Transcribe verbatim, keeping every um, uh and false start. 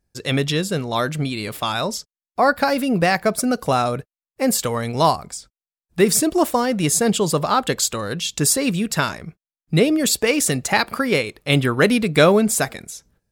images and large media files, archiving backups in the cloud, and storing logs. They've simplified the essentials of object storage to save you time. Name your space and tap Create, and you're ready to go in seconds.